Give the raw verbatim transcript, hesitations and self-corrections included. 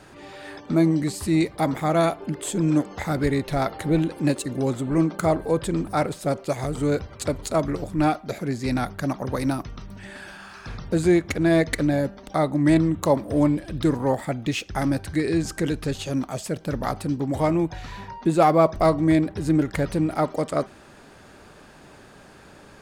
መንግስቲ አምሓራ ጽኑዕ ሓበሬታ ክብል ነጽግዎ ዝብሉን ካልኦትን አርእስታት ዝሓዙ ጸብጻብ ልኡኽና ድሕሪ ዜና ከነቕርቦ ኢና እዚ ቅነ ቅነ ጳጉሜን ከምኡውን ድሮ ሓድሽ ዓመት ግእዝ ክልተ ሽሕን ዓሰርተ ኣርባዕተ ብምዃኑ ብዛዕባ ጳጉሜን ዝምልከትን ኣቆጻጽ